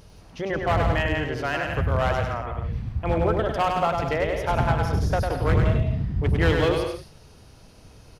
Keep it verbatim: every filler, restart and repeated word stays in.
Junior Product Manager Designer for Verizon Hobby. And what we're going to talk about today is how to have a successful break-in with your Lowe's